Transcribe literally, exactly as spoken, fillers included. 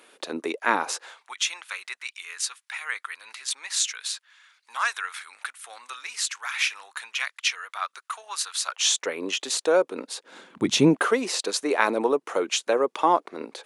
and the ass, which invaded the ears of Peregrine and his mistress, neither of whom could form the least rational conjecture about the cause of such strange disturbance, which increased as the animal approached their apartment.